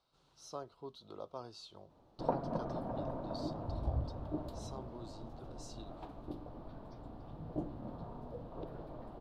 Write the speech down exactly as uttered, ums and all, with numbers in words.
cinq route de l'Apparition, trente-quatre mille deux cent trente Saint-Bauzy-de-la-Sylve